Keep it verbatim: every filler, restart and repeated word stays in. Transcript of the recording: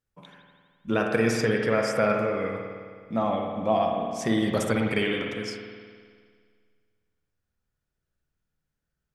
La tres se ve que va a estar. No, no, sí, va a estar increíble la tres.